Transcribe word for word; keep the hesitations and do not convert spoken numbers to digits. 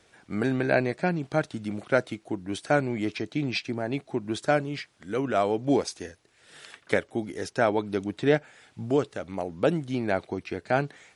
ململانیەکانی پارتی دیموکراتی کوردستان و یەکێتی نیشتیمانی کوردستانیش لەولاوە بوەستێت. کەرکووک ئێستا وەک دەگوترێ بۆتە مەڵبەندی ناکۆچیەکان